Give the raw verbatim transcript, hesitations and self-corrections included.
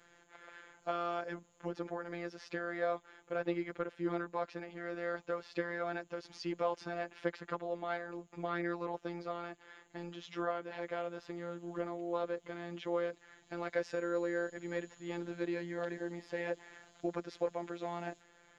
Uh, it, what's important to me is a stereo, but I think you could put a few hundred bucks in it here or there, throw a stereo in it, throw some seat belts in it, fix a couple of minor minor little things on it, and just drive the heck out of this, and you're going to love it, going to enjoy it. And like I said earlier, if you made it to the end of the video, you already heard me say it, we'll put the split bumpers on it.